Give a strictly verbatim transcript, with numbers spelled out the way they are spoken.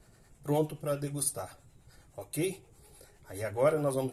pronto para degustar, ok? Aí agora nós vamos